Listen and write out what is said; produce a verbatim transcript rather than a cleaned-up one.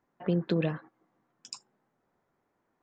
pintura